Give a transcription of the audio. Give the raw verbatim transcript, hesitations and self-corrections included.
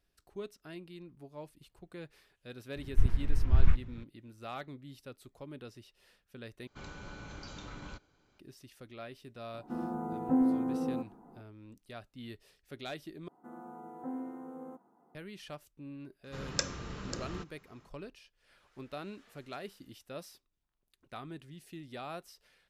kurz eingehen, worauf ich gucke. Äh, das werde ich jetzt nicht jedes Mal eben, eben sagen, wie ich dazu komme, dass ich vielleicht denke, ist, ich vergleiche da ähm, so ein bisschen, ähm, ja, die, ich vergleiche immer, Harry schafft einen äh, Running Back am College und dann vergleiche ich das damit, wie viel Yards